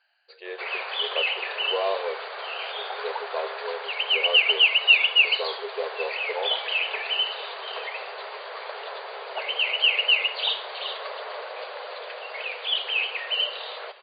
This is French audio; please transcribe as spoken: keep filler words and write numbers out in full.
Ce qui est pratique de pouvoir euh, découvrir un peu par lui-même, et cetera. C'est ça un côté un peu inspirant.